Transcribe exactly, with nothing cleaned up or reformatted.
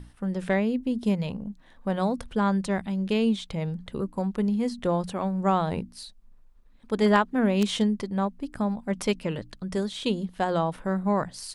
From the very beginning, when old Planter engaged him to accompany his daughter on rides. But his admiration did not become articulate until she fell off her horse,